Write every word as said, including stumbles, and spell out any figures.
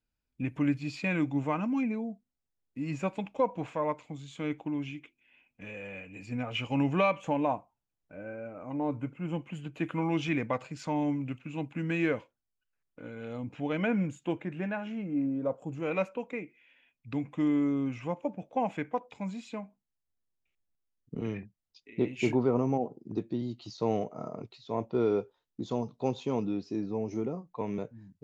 Les politiciens, le gouvernement, il est où? Ils attendent quoi pour faire la transition écologique? Euh, les énergies renouvelables sont là. Euh, on a de plus en plus de technologies. Les batteries sont de plus en plus meilleures. Euh, on pourrait même stocker de l'énergie et la produire et la stocker. Donc, euh, je vois pas pourquoi on fait pas de transition. Hmm. Et Les, les je... gouvernements des pays qui sont, euh, qui sont un peu, qui sont conscients de ces enjeux-là, comme